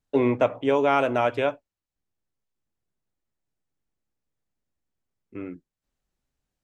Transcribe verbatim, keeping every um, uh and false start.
Từng tập yoga lần nào chưa? Ừ.